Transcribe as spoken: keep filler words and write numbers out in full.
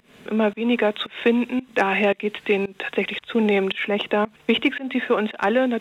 immer weniger zu finden. Daher geht es denen tatsächlich zunehmend schlechter. Wichtig sind sie für uns alle.